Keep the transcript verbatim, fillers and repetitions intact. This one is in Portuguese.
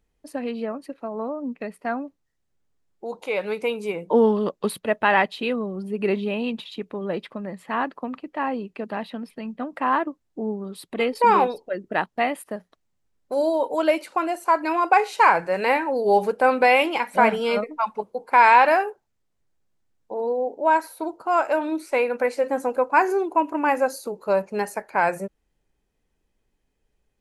Essa região, você falou em questão? O quê? Não entendi. O- os preparativos, os ingredientes, tipo leite condensado, como que tá aí? Que eu tô achando isso trem tão caro, os preços das Então, coisas pra festa. o, o leite condensado é uma baixada, né? O ovo também, a farinha ainda Aham. tá um pouco cara. O, o açúcar, eu não sei, não prestei atenção, que eu quase não compro mais açúcar aqui nessa casa.